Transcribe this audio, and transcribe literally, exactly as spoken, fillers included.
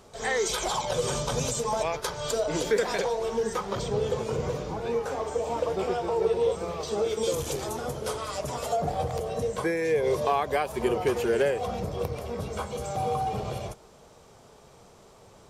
Hey. Damn. Oh, I got to get a picture of that.